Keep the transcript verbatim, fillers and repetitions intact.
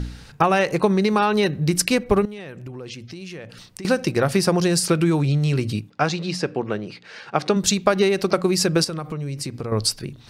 Ale jako minimálně vždycky je pro mě důležitý, že tyhle ty grafy samozřejmě sledují jiní lidi a řídí se podle nich. A v tom případě je to takový sebe se naplňující proroctví.